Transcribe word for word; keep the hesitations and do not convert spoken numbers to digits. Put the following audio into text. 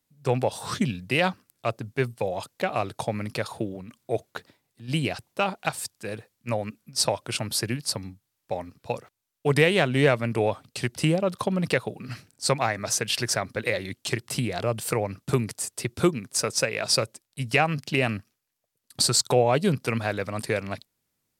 de var skyldiga att bevaka all kommunikation och leta efter någon saker som ser ut som barnporr. Och det gäller ju även då krypterad kommunikation. Som iMessage till exempel är ju krypterad från punkt till punkt så att säga. Så att egentligen så ska ju inte de här leverantörerna